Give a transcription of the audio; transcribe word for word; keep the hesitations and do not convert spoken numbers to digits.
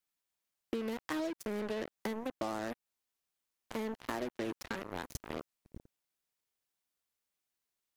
We met Alexander in the bar and had a great time last night.